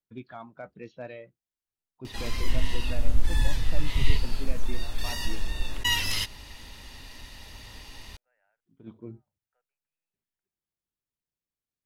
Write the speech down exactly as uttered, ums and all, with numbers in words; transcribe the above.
कभी काम का प्रेशर है, कुछ पैसे का प्रेशर है, तो बहुत सारी चीजें चलती रहती है। बात ये बिल्कुल